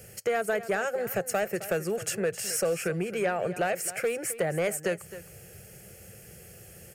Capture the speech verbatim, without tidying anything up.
der seit Jahren verzweifelt versucht, mit Social Media und Livestreams der nächste